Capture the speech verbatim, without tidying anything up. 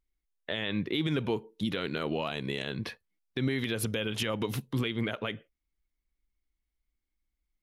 And even the book, you don't know why in the end. The movie does a better job of leaving that like